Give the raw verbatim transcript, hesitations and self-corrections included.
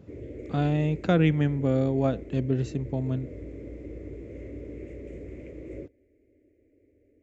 I can't remember what embarrassing moment.